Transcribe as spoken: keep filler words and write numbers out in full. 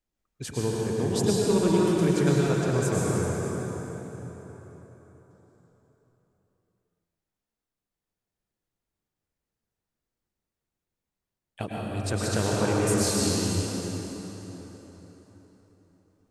仕事ってどうしても人と人気取り違くなっちゃいますよね。いや、めちゃくちゃわかりますし、